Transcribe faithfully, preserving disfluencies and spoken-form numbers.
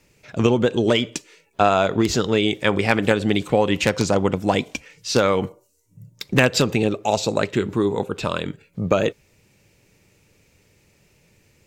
a little bit late uh, recently, and we haven't done as many quality checks as I would have liked. So that's something I'd also like to improve over time. But